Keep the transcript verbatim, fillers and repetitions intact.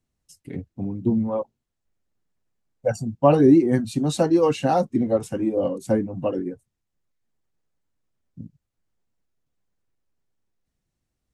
que es como un Doom nuevo. Hace un par de días, si no salió ya, tiene que haber salido, salido en un par de días.